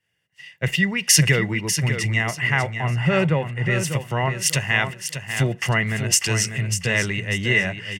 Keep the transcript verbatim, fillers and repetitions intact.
A few weeks ago, we were pointing out how unheard of it is for France to have four prime ministers in barely a year,